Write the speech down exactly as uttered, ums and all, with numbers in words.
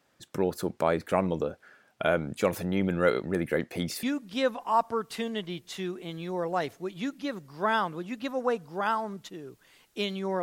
was brought up by his grandmother. Um, Jonathan Newman wrote a really great piece. You give opportunity to in your life, what you give ground, what you give away ground to in your